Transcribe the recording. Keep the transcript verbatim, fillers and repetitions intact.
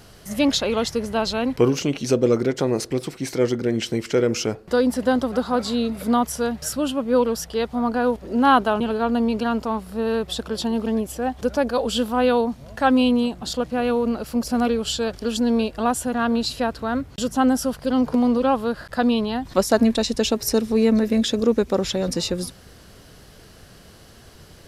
Zwiększa ilość tych zdarzeń. Porucznik Izabela Greczan z placówki Straży Granicznej w Czeremszy. Do incydentów dochodzi w nocy. Służby białoruskie pomagają nadal nielegalnym migrantom w przekroczeniu granicy. Do tego używają kamieni, oślepiają funkcjonariuszy różnymi laserami, światłem. Rzucane są w kierunku mundurowych kamienie. W ostatnim czasie też obserwujemy większe grupy poruszające się wzdłuż